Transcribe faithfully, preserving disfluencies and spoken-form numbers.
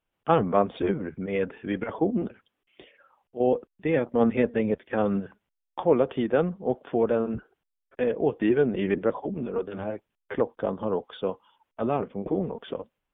armbandsur med vibrationer. Och det är att man helt enkelt kan hålla tiden och få den eh, återgiven i vibrationer. Och den här klockan har också alarmfunktion också.